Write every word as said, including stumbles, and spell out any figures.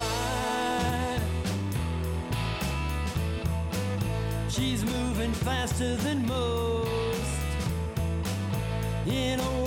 She's moving faster than most in a